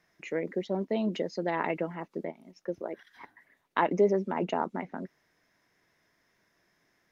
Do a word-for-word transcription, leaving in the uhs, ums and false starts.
drink or something just so that I don't have to dance because like I, this is my job, my function.